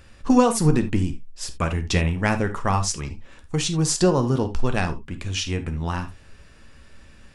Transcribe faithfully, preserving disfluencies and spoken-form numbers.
"Who else would it be?" sputtered Jenny rather crossly, for she was still a little put out because she had been laughed.